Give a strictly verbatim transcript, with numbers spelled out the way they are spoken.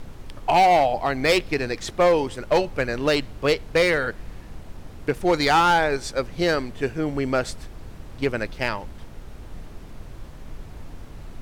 all are naked and exposed and open and laid bare before the eyes of him to whom we must give an account.